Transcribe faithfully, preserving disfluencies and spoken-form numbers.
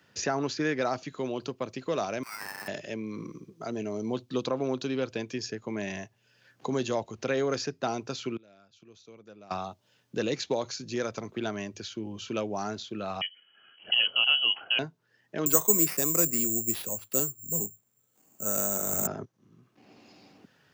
si ha uno stile grafico molto particolare, ma è, è, almeno è molto, lo trovo molto divertente in sé come, come gioco. tre euro e settanta sul, sullo store della, della Xbox, gira tranquillamente su, sulla One, sulla eh? È un gioco, mi sembra, di Ubisoft, boh. uh,